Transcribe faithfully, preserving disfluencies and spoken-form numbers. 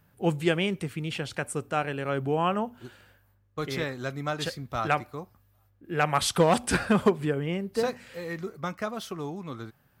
ovviamente finisce a scazzottare l'eroe buono. Poi c'è l'animale c'è simpatico. La, la mascotte, ovviamente. Sai, eh, mancava solo uno.